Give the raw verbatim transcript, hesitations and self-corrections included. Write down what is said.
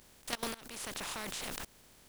That will not be such a hardship.